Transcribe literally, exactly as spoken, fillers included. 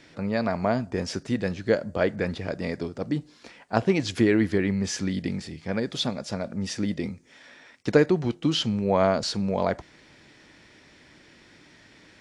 tentang nama, density, dan juga baik dan jahatnya itu. Tapi I think it's very very misleading sih, karena itu sangat-sangat misleading. Kita itu butuh semua semua life